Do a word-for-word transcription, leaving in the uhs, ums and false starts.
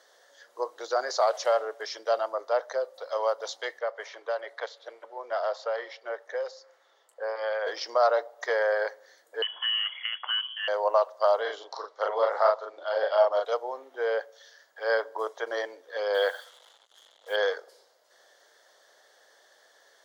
وەک دەزانێت سعات چار پێشنگدان ئەمەلدار کرد ئەوە دەستپێکا پێشنگدانی کەستن بوو نە ئاسایش نە کەس ژمارەك وڵات پارێز و کورتپەروەر هاتن ئامادە بوون گوتنین